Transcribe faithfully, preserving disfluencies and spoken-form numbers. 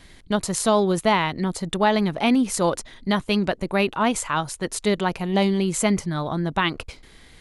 Not a soul was there, not a dwelling of any sort, nothing but the great ice house that stood like a lonely sentinel on the bank.